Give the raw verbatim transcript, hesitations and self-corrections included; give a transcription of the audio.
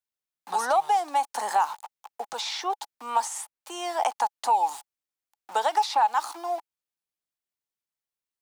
הוא לא באמת רע, הוא פשוט מסתיר את הטוב. ברגע שאנחנו